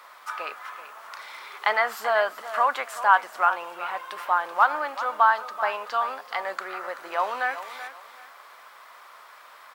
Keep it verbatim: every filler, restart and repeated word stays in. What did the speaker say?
escape. And as uh, the project started running, we had to find one wind turbine to paint on and agree with the owner